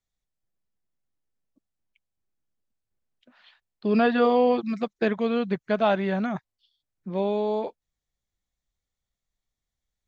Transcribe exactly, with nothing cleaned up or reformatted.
तूने जो मतलब तेरे को जो दिक्कत आ रही है ना, वो